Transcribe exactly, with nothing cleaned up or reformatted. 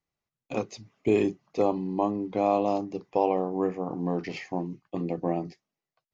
At Betamangala, the Palar River emerges from underground.